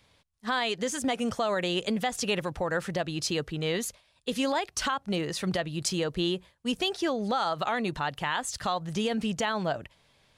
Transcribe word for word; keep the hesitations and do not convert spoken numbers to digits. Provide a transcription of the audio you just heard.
Hi, this is Megan Cloherty, investigative reporter for W T O P News. If you like top news from W T O P, we think you'll love our new podcast called the D M V Download.